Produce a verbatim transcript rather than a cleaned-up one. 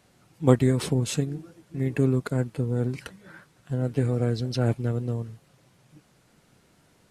But you're forcing me to look at the wealth and at the horizons I have never known.